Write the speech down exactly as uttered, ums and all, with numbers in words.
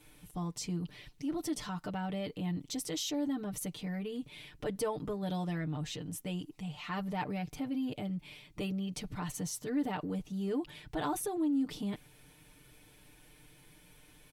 to be able to talk about it and just assure them of security, but don't belittle their emotions. They they have that reactivity and they need to process through that with you, but also when you can't